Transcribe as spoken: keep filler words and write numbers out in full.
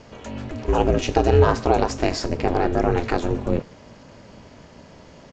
Ma la velocità del nastro è la stessa che avrebbero nel caso in cui